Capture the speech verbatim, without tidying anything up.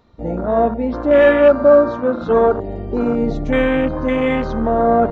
Of his terrible resort, his truth is more.